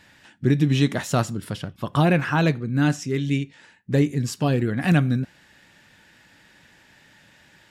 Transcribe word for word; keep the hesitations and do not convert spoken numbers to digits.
بريد بيجيك إحساس بالفشل. فقارن حالك بالناس يلي they inspire you. يعني أنا من